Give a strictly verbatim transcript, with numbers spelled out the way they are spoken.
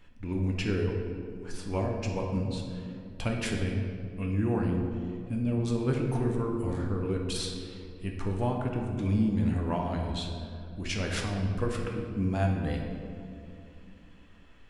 Blue material with large buttons, tight fitting, alluring, and there was a little quiver of her lips, a provocative gleam in her eyes, which I found perfectly maddening.